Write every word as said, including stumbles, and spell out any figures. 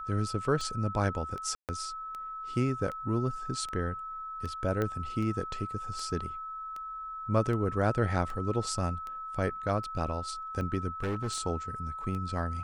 There is a verse in the Bible that says, "He that ruleth his spirit is better than he that taketh a city." Mother would rather have her little son fight God's battles than be the bravest soldier in the Queen's army.